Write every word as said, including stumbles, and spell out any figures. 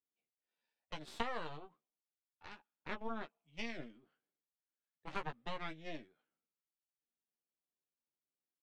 And so, I, I want you to have a better you.